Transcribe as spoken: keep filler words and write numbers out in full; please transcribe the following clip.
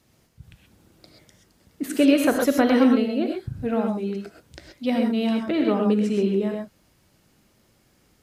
इसके लिए सबसे पहले हम लेंगे रॉ मिल्क। ये हमने यहाँ पे रॉ मिल्क ले लिया।